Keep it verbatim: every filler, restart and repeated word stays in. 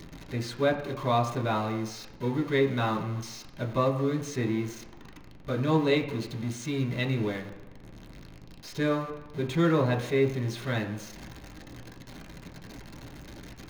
They swept across the valleys, over great mountains, above ruined cities, but no lake was to be seen anywhere. Still, the turtle had faith in his friends.